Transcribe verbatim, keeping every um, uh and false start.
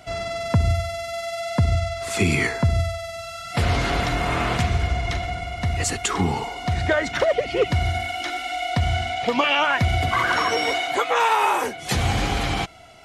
Fear is a tool. This guy's crazy. Come on! Come on!